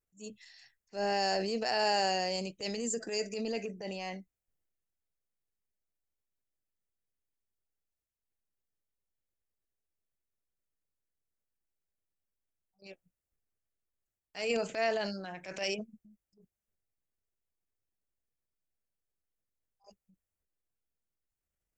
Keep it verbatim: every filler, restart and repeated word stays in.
دي. فبيبقى يعني بتعملي ذكريات جميلة جدا يعني. ايوه، أيوة فعلا كانت ايام.